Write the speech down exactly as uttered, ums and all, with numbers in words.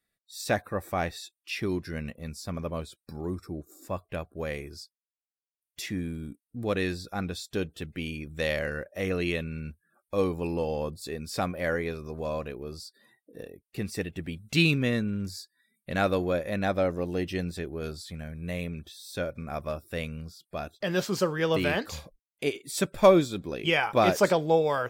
sacrifice children in some of the most brutal, fucked up ways to what is understood to be their alien overlords. In some areas of the world, it was uh, considered to be demons. In other way, in other religions, it was, you know, named certain other things. But and this was a real event. It, supposedly, yeah, but it's like a lore